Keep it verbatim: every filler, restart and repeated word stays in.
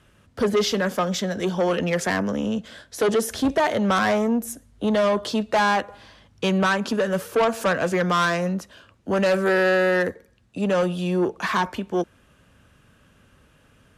position or function that they hold in your family. So just keep that in mind, you know, keep that in mind, keep that in the forefront of your mind whenever, you know, you have people